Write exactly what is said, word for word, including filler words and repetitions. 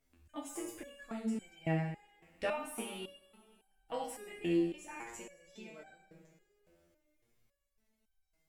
Austin's pretty kind to Lydia. Darcy ultimately is acting as a hero.